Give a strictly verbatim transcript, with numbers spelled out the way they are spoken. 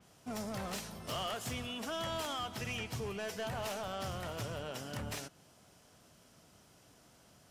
ఆ సింహాద్రి కులదా